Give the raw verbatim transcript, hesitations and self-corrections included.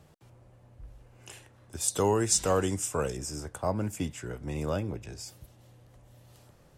The story-starting phrase is a common feature of many languages.